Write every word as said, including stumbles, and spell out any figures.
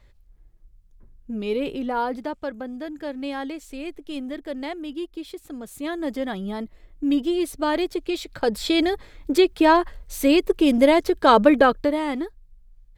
मेरे इलाज दा प्रबंधन करने आह्‌ले सेह्त केंदर कन्नै मिगी किश समस्यां नजर आइयां न। मिगी इस बारे च किश खदशे न जे क्या सेह्त केंदरै च काबल डाक्टर हैन।